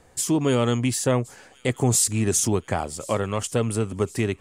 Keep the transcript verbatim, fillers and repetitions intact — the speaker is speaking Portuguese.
sua maior ambição é conseguir a sua casa. Ora, nós estamos a debater aqui